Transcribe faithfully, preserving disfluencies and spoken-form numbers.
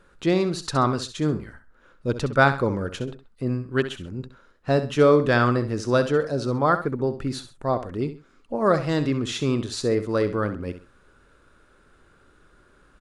James Thomas Junior, the tobacco merchant in Richmond, had Joe down in his ledger as a marketable piece of property or a handy machine to save labor and make